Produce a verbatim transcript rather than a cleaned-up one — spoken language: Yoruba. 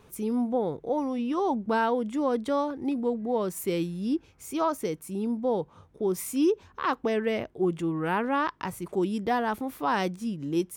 tí ń bọ̀. Oòrùn yóò gba ojú ọjọ́ ní gbogbo ọ̀sẹ̀ yìí sí ọ̀sẹ̀ tí ń bọ̀. Kò sí àpẹẹrẹ òjò rárá. Àsìkò yìí dára fún fàájì létí.